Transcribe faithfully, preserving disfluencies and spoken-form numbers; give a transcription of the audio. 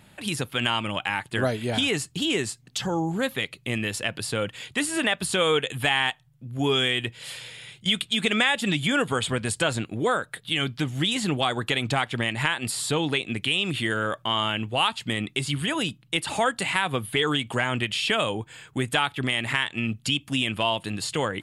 He's a phenomenal actor. Right, yeah. He is he is terrific in this episode. This is an episode that would you you can imagine the universe where this doesn't work. You know, the reason why we're getting Doctor Manhattan so late in the game here on Watchmen is he really it's hard to have a very grounded show with Doctor Manhattan deeply involved in the story.